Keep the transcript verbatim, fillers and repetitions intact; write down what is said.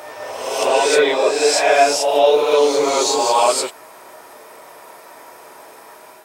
I'll tell you what, this has all the bells and whistles, lots of